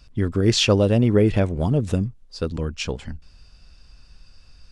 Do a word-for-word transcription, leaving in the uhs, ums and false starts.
"Your Grace shall at any rate have one of them," said Lord Chiltern.